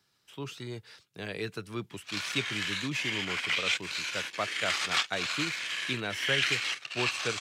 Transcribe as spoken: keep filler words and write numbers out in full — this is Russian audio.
Слушатели, этот выпуск и все предыдущие вы можете прослушать как подкаст на iTunes и на сайте подстер